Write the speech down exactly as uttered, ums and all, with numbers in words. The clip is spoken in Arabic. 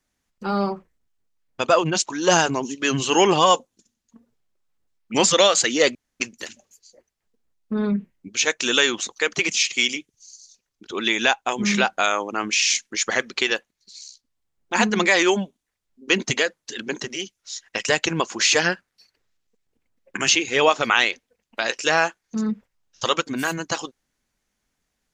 اه. فبقوا الناس كلها نظ- بينظروا لها نظره سيئه جدا امم. بشكل لا يوصف. كانت بتيجي تشتكي لي، بتقول لي لا او مش امم. لا، وانا مش مش بحب كده. لحد ما امم. جه يوم، بنت جت، البنت دي قالت لها كلمه في وشها، ماشي، هي واقفه معايا، فقالت لها، امم. طلبت منها ان تاخد